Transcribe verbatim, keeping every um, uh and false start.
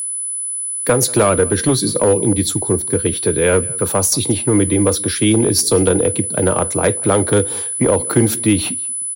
Ganz klar, der Beschluss ist auch in die Zukunft gerichtet. Er befasst sich nicht nur mit dem, was geschehen ist, sondern er gibt eine Art Leitplanke, wie auch künftig